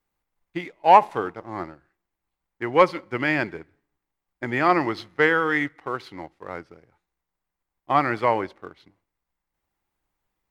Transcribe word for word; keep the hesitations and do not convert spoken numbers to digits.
He offered honor. It wasn't demanded. And the honor was very personal for Isaiah. Honor is always personal.